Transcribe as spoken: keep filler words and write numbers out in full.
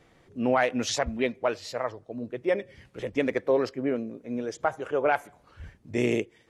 No, hay, no se sabe muy bien cuál es ese rasgo común que tiene, pero se entiende que todos los que viven en el espacio geográfico de,